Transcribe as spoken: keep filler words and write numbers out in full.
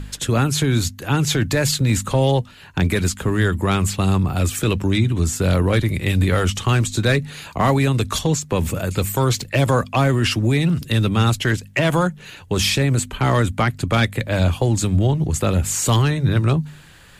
to answers, answer Destiny's call and get his career Grand Slam, as Philip Reid was uh, writing in the Irish Times today. Are we on the cusp of uh, the first ever Irish win in the Masters ever? Was Seamus Power's back-to-back uh, holes in one? Was that a sign? You never know.